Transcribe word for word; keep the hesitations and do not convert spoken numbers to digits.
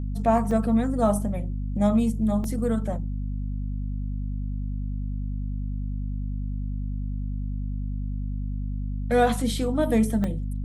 parques é o que eu menos gosto também. Não me, não me segurou tanto. Eu assisti uma vez também.